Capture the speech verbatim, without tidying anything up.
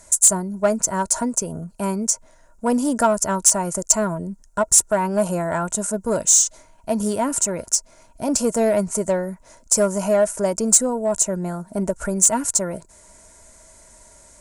son went out hunting, and, when he got outside the town, up sprang a hare out of a bush, and he after it, and hither and thither, till the hare fled into a water-mill, and the prince after it.